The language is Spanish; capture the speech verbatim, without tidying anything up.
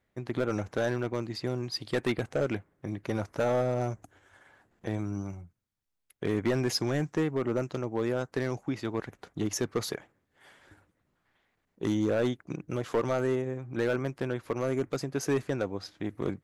claro, no está en una condición psiquiátrica estable, en el que no estaba eh, eh, bien de su mente, y por lo tanto no podía tener un juicio correcto, y ahí se procede. Y hay, no hay forma de, legalmente no hay forma de que el paciente se defienda, pues, y, pues